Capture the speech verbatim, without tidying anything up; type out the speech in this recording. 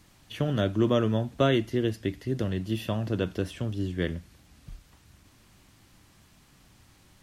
n'a globalement pas été respectée dans les différentes adaptations visuelles.